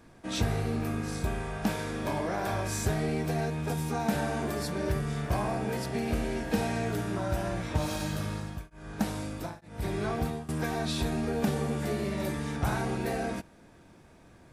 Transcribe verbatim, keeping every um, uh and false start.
chains, or I'll say that the flowers will always be there in my heart, like an old-fashioned movie, and I will never